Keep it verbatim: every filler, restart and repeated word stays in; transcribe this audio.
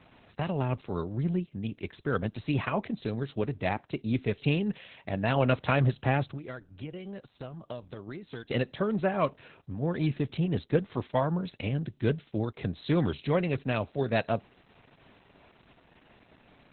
That allowed for a really neat experiment to see how consumers would adapt to E fifteen. And now enough time has passed, we are getting some of the research. And it turns out more E fifteen is good for farmers and good for consumers. Joining us now for that up.